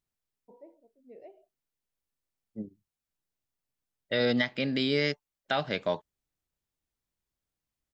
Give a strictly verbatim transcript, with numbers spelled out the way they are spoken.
một ấy, một tiếng rưỡi. Ừ. Ờ, nhắc indie tao thấy có